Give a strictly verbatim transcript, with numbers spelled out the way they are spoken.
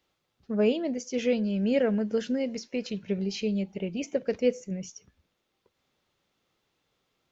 Во имя достижения мира мы должны обеспечить привлечение террористов к ответственности.